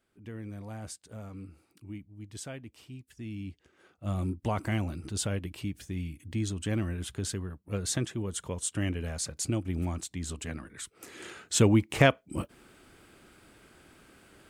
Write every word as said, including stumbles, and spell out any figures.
during the last, um, we, we decided to keep the um, Block Island, decided to keep the diesel generators because they were essentially what's called stranded assets. Nobody wants diesel generators. So we kept